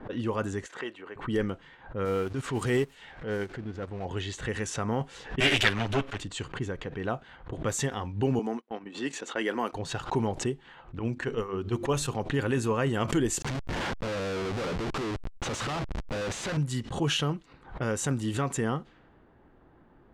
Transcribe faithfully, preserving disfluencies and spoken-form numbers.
Il y aura des extraits du Requiem euh, de Fauré euh, que nous avons enregistré récemment et également d'autres petites surprises a cappella pour passer un bon moment en musique. Ça sera également un concert commenté, donc euh, de quoi se remplir les oreilles et un peu l'esprit. Euh, voilà, donc euh, ça sera euh, samedi prochain, euh, samedi vingt et un